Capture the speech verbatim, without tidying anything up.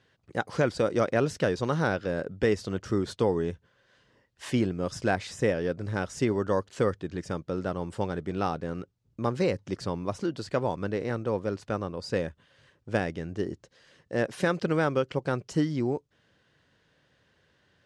Ja, själv så jag älskar ju såna här uh, based on a true story filmer slash serier. Den här Zero Dark Thirty till exempel, där de fångade Bin Laden. Man vet liksom vad slutet ska vara, men det är ändå väldigt spännande att se vägen dit. Uh, femte november klockan tio